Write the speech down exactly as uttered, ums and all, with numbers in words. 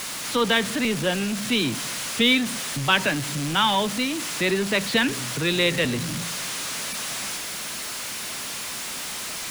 So that's the reason, see, fields, buttons. Now see, there is a section related list.